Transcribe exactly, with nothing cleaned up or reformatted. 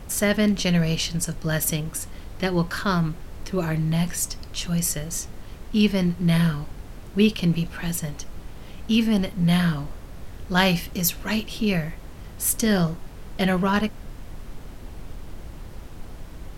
seven generations of blessings that will come through our next choices. Even now, we can be present. Even now, life is right here, still and erotic.